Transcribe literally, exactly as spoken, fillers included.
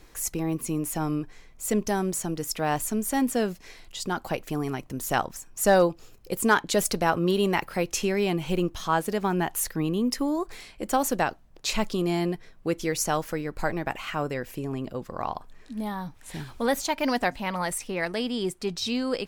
experiencing some symptoms, some distress, some sense of just not quite feeling like themselves. So it's not just about meeting that criteria and hitting positive on that screening tool. It's also about checking in with yourself or your partner about how they're feeling overall. Yeah. So. Well, let's check in with our panelists here. Ladies, did you